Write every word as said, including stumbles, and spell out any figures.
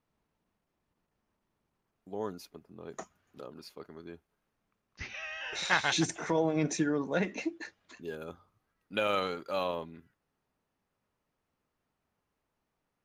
Lauren spent the night. No, I'm just fucking with you. She's crawling into your leg? Yeah. No, um...